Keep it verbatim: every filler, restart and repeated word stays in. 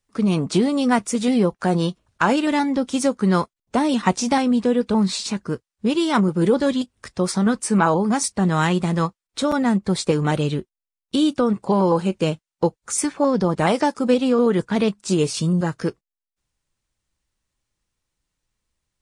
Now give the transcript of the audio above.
くねんじゅうにがつじゅうよっかにアイルランド貴族のだいはちだいミドルトン子爵、ウィリアム・ブロドリックとその妻オーガスタの間の長男として生まれる。イートン校を経て、オックスフォード大学ベリオールカレッジへ進学。